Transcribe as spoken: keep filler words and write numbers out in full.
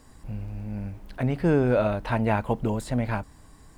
อืมอันนี้คือเอ่อทานยาครบโดสใช่ไหมครับ